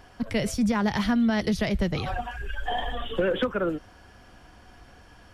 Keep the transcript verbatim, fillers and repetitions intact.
سيدي على أهم الإجراءات هذه. شكرا.